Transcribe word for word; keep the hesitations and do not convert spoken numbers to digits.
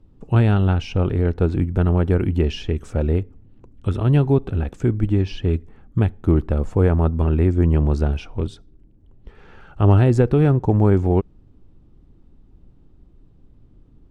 Ajánlással élt az ügyben a magyar ügyészség felé, az anyagot a legfőbb ügyészség megküldte a folyamatban lévő nyomozáshoz. Ám a helyzet olyan komoly volt,